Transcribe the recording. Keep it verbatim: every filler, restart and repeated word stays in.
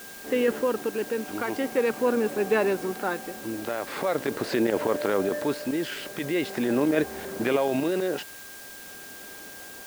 Eforturile pentru ca aceste reforme să dea rezultate. Da, foarte puține eforturi au depus, nici pe degetele numeri de la o mână.